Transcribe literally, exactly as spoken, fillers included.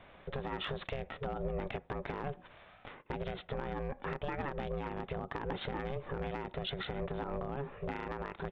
tudáshoz két dolog mindenképpen kell. Egyrészt nagyon, hát legalább egy nyelvet jól kell beszélni, ami lehetőség szerint az angol, de nem árt, hogy